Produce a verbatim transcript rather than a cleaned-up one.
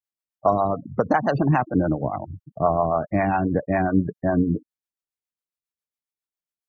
Uh, but that hasn't happened in a while. Uh, and, and, and